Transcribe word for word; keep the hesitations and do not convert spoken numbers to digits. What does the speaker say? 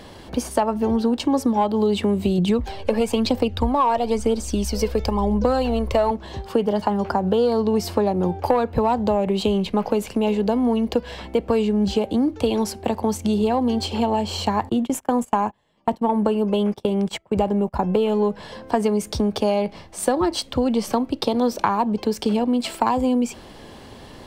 Precisava ver uns últimos módulos de um vídeo. Eu recém tinha feito uma hora de exercícios e fui tomar um banho, então fui hidratar meu cabelo, esfoliar meu corpo. Eu adoro, gente, uma coisa que me ajuda muito depois de um dia intenso para conseguir realmente relaxar e descansar. É tomar um banho bem quente, cuidar do meu cabelo, fazer um skincare. São atitudes, são pequenos hábitos que realmente fazem eu me sentir